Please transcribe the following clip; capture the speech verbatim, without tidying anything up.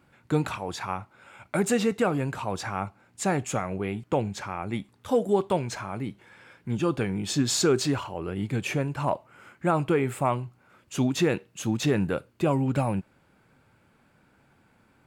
跟考察，而这些调研考察再转为洞察力。透过洞察力，你就等于是设计好了一个圈套，让对方逐渐逐渐的掉入到